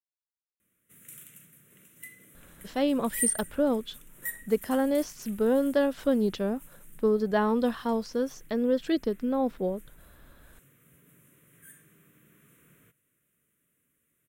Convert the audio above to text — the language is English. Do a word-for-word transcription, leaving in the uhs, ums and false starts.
The fame of his approach, the colonists burned their furniture, pulled down their houses, and retreated northward.